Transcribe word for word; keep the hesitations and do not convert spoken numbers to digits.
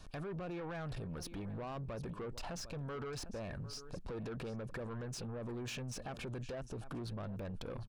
Everybody around him was being robbed by the grotesque and murderous bands that played their game of governments and revolutions after the death of Guzman Bento.